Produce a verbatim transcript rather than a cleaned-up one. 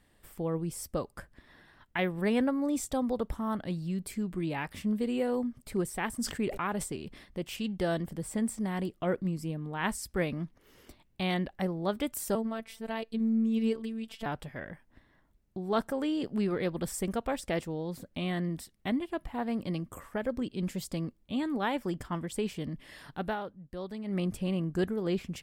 before we spoke. I randomly stumbled upon a YouTube reaction video to Assassin's Creed Odyssey that she'd done for the Cincinnati Art Museum last spring, and I loved it so much that I immediately reached out to her. Luckily, we were able to sync up our schedules and ended up having an incredibly interesting and lively conversation about building and maintaining good relationships